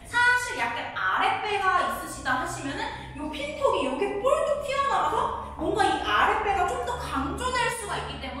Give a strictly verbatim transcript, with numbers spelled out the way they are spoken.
사실 약간 아랫배가 있으시다 하시면은 이 핀턱이 여기 볼도 튀어나와서 뭔가 이 아랫배가 좀 더 강조될 수가 있기 때문에